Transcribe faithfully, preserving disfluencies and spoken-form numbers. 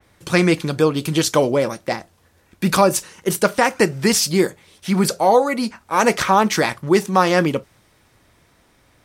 playmaking ability can just go away like that. Because it's the fact that this year, he was already on a contract with Miami to